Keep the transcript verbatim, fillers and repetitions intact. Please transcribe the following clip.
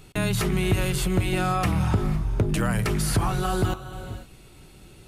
Shimmy, yeah, shimmy, yeah. Drink. Swalla la.